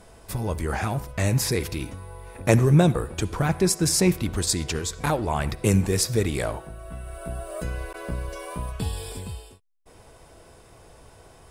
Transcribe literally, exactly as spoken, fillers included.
of your health and safety. And remember to practice the safety procedures outlined in this video.